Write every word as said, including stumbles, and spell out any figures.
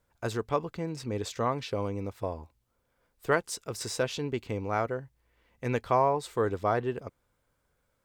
as Republicans made a strong showing in the fall. Threats of secession became louder, and the calls for a divided